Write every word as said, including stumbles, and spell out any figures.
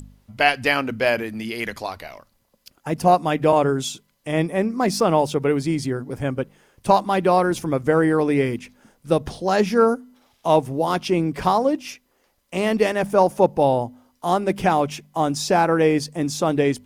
bat down to bed in the eight o'clock hour. I taught my daughters, and, and my son also, but it was easier with him, but taught my daughters from a very early age the pleasure of watching college and N F L football on the couch on Saturdays and Sundays